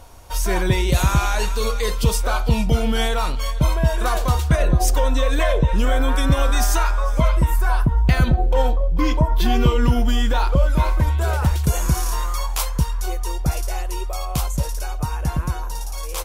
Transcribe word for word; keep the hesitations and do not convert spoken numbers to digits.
Ser leal, tudo hecho está um boomerang. Rapapel, esconde leu, não é não tem notícia. M O B, que não lubida.